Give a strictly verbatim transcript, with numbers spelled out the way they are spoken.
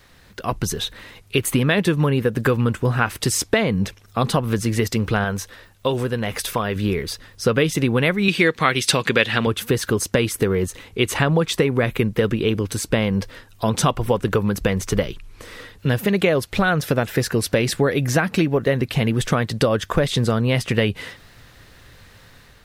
The opposite. It's the amount of money that the government will have to spend on top of its existing plans over the next five years. So basically, whenever you hear parties talk about how much fiscal space there is, it's how much they reckon they'll be able to spend on top of what the government spends today. Now, Fine Gael's plans for that fiscal space were exactly what Enda Kenny was trying to dodge questions on yesterday.